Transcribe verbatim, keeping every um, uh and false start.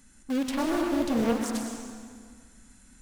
Will you tell me who the next